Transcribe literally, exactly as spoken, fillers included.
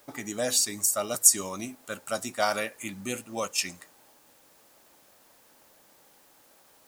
anche diverse installazioni per praticare il birdwatching.